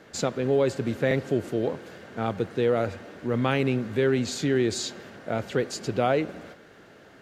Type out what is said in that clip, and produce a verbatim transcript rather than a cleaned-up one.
Something always to be thankful for, uh, but there are remaining very serious uh, threats today.